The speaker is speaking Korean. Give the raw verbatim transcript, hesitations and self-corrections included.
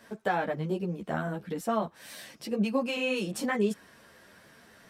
다라는 얘기입니다. 그래서 지금 미국이 지난